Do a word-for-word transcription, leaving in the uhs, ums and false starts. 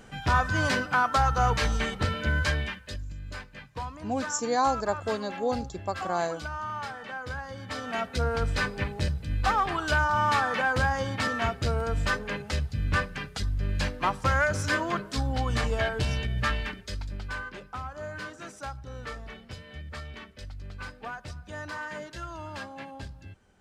having a bag of weed. Мультсериал «Драконы гонки по краю».